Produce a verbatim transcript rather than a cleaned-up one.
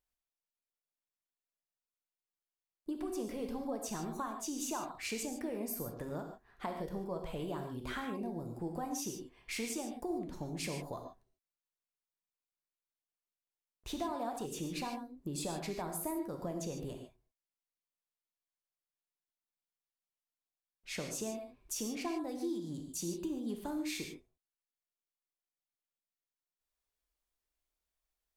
你不仅可以通过强化绩效实现个人所得，还可通过培养与他人的稳固关系，实现共同收获。提到了解情商，你需要知道三个关键点。首先，情商的意义及定义方式。